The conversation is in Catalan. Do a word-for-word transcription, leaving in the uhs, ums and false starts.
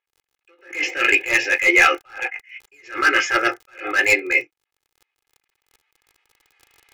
Tota aquesta riquesa que hi ha al parc és amenaçada permanentment.